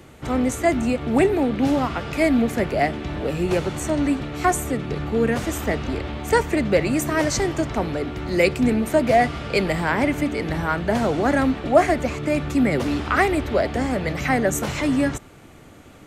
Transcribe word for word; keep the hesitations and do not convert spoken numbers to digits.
طن الثدي، والموضوع كان مفاجأة، وهي بتصلي حست بكورة في الثدي. سافرت باريس علشان تطمن، لكن المفاجأة إنها عرفت إنها عندها ورم وهتحتاج كيماوي. عانت وقتها من حالة صحية